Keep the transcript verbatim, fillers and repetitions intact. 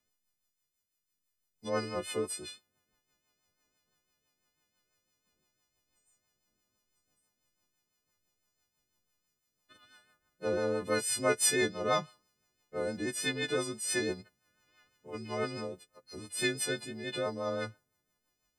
neunhundertvierzig. Äh, das ist mal zehn, oder? Weil ein Dezimeter sind zehn. Und neunhundert, also zehn Zentimeter mal